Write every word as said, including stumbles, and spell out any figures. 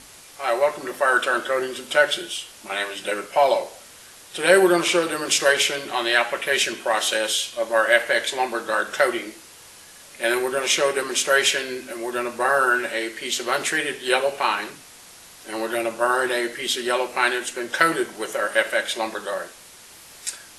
Hi, welcome to Fireturn Coatings of Texas. My name is David Paulo. Today we're going to show a demonstration on the application process of our F X Lumber Guard coating. And then we're going to show a demonstration, and we're going to burn a piece of untreated yellow pine. And we're going to burn a piece of yellow pine that's been coated with our F X Lumber Guard.